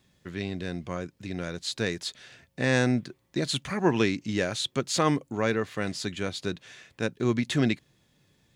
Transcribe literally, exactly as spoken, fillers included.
intervened in by the United States? And the answer is probably yes, but some writer friends suggested that it would be too many